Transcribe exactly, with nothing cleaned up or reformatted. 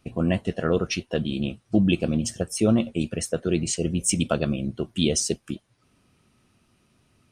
che connette tra loro cittadini, pubblica amministrazione e i prestatori di servizi di pagamento P S P.